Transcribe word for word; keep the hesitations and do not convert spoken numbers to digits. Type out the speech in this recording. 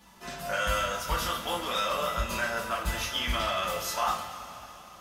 Společnost Blondwell na dnešním svátku